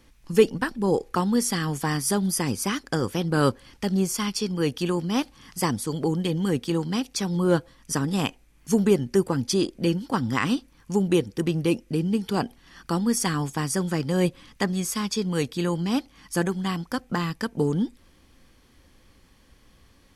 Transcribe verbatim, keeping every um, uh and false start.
Vịnh Bắc Bộ có mưa rào và dông rải rác ở ven bờ, tầm nhìn xa trên mười ki lô mét, giảm xuống bốn đến mười ki lô mét trong mưa, gió nhẹ. Vùng biển từ Quảng Trị đến Quảng Ngãi, vùng biển từ Bình Định đến Ninh Thuận, có mưa rào và dông vài nơi, tầm nhìn xa trên mười ki lô mét, gió Đông Nam cấp ba, cấp bốn.